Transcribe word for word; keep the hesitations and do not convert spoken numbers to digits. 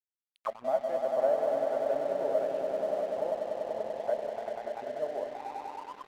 Однако это правило никогда не было рассчитано на то, чтобы мешать открытию переговоров.